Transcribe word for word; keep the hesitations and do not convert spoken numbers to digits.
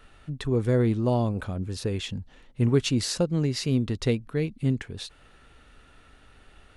to a very long conversation in which he suddenly seemed to take great interest.